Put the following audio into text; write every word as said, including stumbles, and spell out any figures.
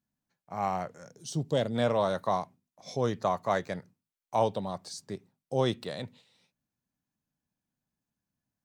ää, superneroa, joka hoitaa kaiken automaattisesti oikein.